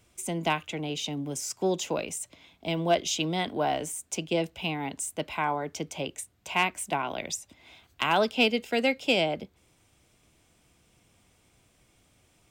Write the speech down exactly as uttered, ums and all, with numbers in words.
indoctrination was school choice, and what she meant was to give parents the power to take tax dollars allocated for their kid